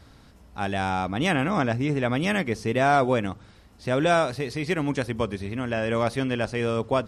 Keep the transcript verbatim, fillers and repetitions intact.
a la mañana, ¿no? A las diez de la mañana, que será, bueno, se hablaba, se, se hicieron muchas hipótesis, ¿no? La derogación de la seis doscientos veinticuatro